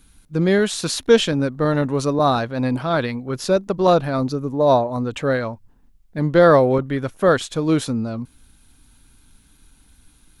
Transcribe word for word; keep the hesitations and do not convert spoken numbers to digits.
The mere suspicion that Bernard was alive and in hiding would set the bloodhounds of the law on the trail, and Beryl would be the first to loosen them.